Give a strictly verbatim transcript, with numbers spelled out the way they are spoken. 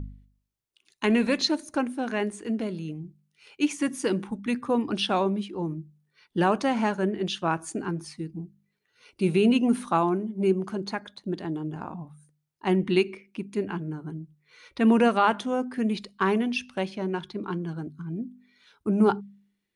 Eine Wirtschaftskonferenz in Berlin. Ich sitze im Publikum und schaue mich um. Lauter Herren in schwarzen Anzügen. Die wenigen Frauen nehmen Kontakt miteinander auf. Ein Blick gibt den anderen. Der Moderator kündigt einen Sprecher nach dem anderen an und nur